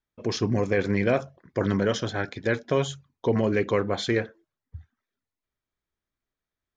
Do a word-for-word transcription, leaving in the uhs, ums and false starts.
por su modernidad por numerosos arquitectos como Le Corbusier.